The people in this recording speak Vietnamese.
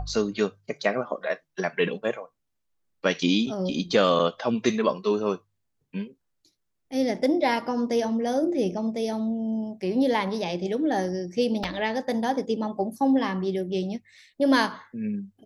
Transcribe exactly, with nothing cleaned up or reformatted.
sư chưa, chắc chắn là họ đã làm đầy đủ hết rồi và chỉ ừ. chỉ chờ thông tin để bọn tôi thôi. Ừ. Đây là tính ra công ty ông lớn thì công ty ông kiểu như làm như vậy thì đúng là khi mà nhận ra cái tin đó thì team ông cũng không làm gì được gì nhé. Nhưng mà ừ.